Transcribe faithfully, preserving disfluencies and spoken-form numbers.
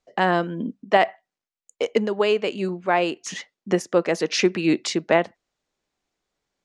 um, that in the way that you write this book as a tribute to Berta,